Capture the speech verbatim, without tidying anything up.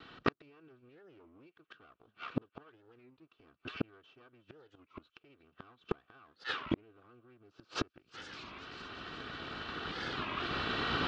At the end of nearly a week of travel, the party went into camp near a shabby village which was caving house by house into the hungry Mississippi.